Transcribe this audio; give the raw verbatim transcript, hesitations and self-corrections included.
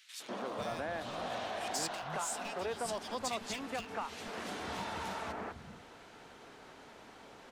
ね、内かそれとも外のチェンジアップか。